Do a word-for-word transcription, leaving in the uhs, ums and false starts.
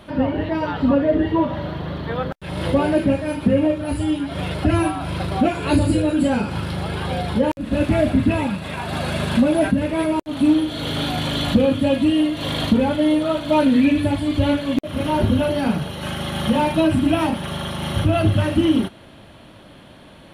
Sebagai berikut, penegakan demokrasi dan hak asasi manusia yang sebagai bidang menyediakan waktu berjanji berani melakukan hilirisasi dan untuk benar-benarnya yang ke sembilan berjanji